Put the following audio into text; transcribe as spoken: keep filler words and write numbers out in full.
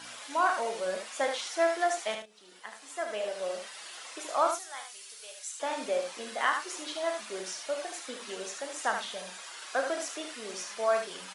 Moreover, such surplus energy as is available is also likely to be extended in the acquisition of goods for conspicuous consumption or conspicuous hoarding.